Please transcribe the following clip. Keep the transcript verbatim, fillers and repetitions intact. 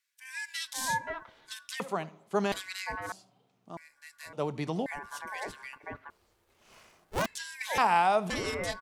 different from it. Well, that would be the Lord. Have